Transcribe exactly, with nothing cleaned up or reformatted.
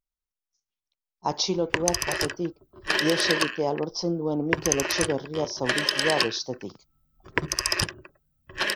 Atxilotuak, batetik, ihes egitea lortzen duen Mikel Etxeberria zauritu da bestetik.